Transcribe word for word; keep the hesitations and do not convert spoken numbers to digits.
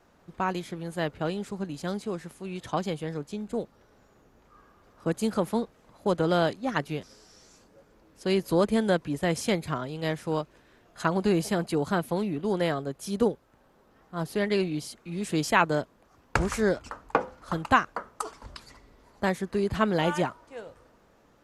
巴黎世乒赛，朴英淑和李湘秀是负于朝鲜选手金仲和金赫峰，获得了亚军。所以昨天的比赛现场，应该说韩国队像久旱逢雨露那样的激动啊！虽然这个雨雨水下的不是很大，但是对于他们来讲，